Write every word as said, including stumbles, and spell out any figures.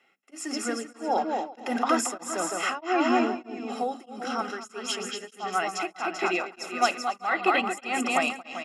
This is this really is cool. cool. But then but also, also, how are you holding conversations for this long on a TikTok video? From like a marketing standpoint,